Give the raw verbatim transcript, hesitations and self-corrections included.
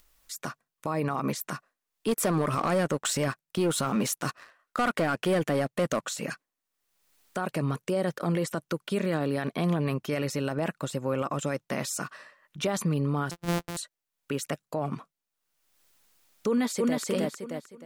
vainoamista, itsemurha-ajatuksia, kiusaamista, karkeaa kieltä ja petoksia. Tarkemmat tiedot on listattu kirjailijan englanninkielisillä verkkosivuilla osoitteessa jasmine masters piste com. Tunne sitä.